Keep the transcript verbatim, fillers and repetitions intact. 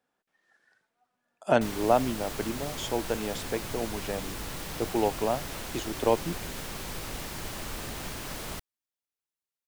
En làmina prima sol tenir aspecte homogeni, de color clar, isotròpic.